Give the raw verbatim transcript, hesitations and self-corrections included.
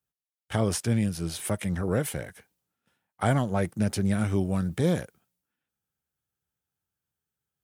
Palestinians is fucking horrific. I don't like Netanyahu one bit.